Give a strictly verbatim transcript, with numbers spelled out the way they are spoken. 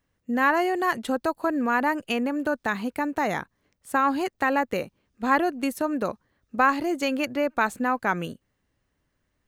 ᱱᱟᱨᱟᱭᱚᱱᱟᱜ ᱡᱷᱚᱛᱚᱠᱷᱚᱱ ᱢᱟᱨᱟᱝ ᱮᱱᱮᱢ ᱫᱚ ᱛᱟᱦᱮᱸ ᱠᱟᱱ ᱛᱟᱭᱟ ᱥᱟᱶᱦᱮᱫ ᱛᱟᱞᱟᱛᱮ ᱵᱷᱟᱨᱚᱛ ᱫᱤᱥᱚᱢ ᱫᱚ ᱵᱟᱦᱨᱮ ᱡᱮᱜᱮᱫ ᱨᱮ ᱯᱟᱥᱱᱟᱣ ᱠᱟᱹᱢᱤ ᱾